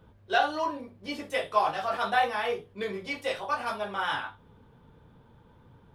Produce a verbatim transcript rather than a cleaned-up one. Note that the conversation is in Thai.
แล้วรุ่นยี่สิบเจ็ดก่อนเนี่ยเขาทำได้ไงหนึ่งถึงยี่สิบเจ็ดเขาก็ทำกันมา